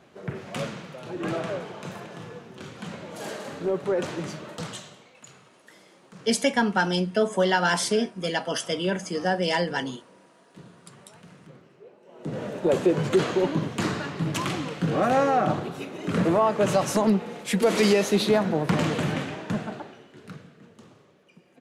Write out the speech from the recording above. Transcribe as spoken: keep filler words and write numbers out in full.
Este campamento fue la base de la posterior ciudad de Albany. La tête de con. Voilà. On va voir à quoi ça ressemble. Je suis pas payé assez cher pour.